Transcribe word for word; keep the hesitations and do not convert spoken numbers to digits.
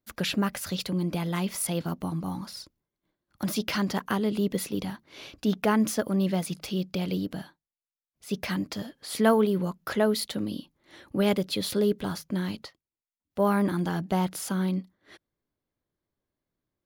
Geschmacksrichtungen der Lifesaver-Bonbons. Und sie kannte alle Liebeslieder, die ganze Universität der Liebe. Sie kannte Slowly Walk Close to Me, Where Did You Sleep Last Night, Born Under a Bad Sign